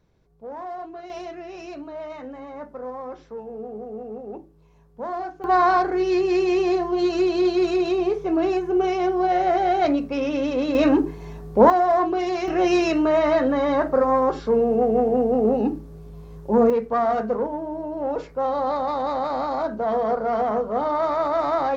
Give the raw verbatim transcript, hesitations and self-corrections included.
Помири мене, прошу, посварились ми з миленьким, помири мене, прошу, ой, подружка дорога.